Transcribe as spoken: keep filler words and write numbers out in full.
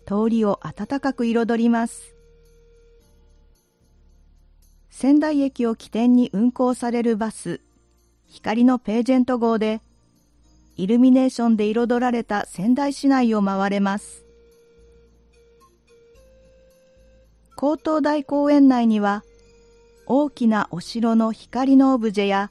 通りを暖かく彩ります。仙台駅を起点に運行されるバス、光のページェント号で、イルミネーションで彩られた仙台市内を回れます。江東台公園内には、大きなお城の光のオブジェや